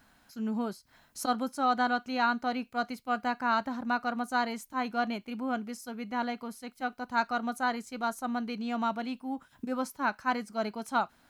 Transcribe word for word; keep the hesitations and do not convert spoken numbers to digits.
सुन्नुहोस्। सर्वोच्च अदालतले आन्तरिक प्रतिस्पर्धाका आधारमा कर्मचारी स्थायी गर्ने त्रिभुवन विश्वविद्यालयको शिक्षक तथा कर्मचारी सेवा सम्बन्धी नियमावलीको व्यवस्था खारेज गरेको छ।